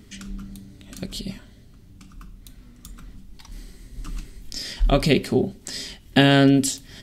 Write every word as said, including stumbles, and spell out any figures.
Okay. Okay, cool. And